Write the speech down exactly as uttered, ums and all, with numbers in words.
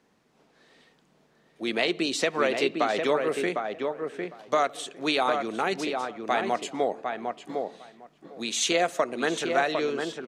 We may be separated, may be by, separated geography, by geography, but we are, but united, we are united by much more. By much more. We share fundamental, we share values, fundamental